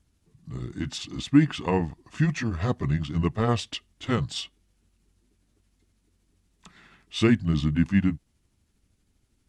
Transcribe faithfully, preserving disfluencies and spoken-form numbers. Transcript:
Uh, it speaks of future happenings in the past tense. Satan is a defeated